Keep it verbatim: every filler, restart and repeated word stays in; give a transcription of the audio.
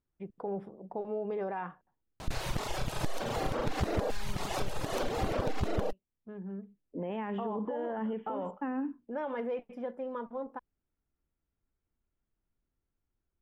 de como, como melhorar. Uhum. Né? Ó, Ajuda como, a ó, reforçar. não, mas aí tu já tem uma vantagem.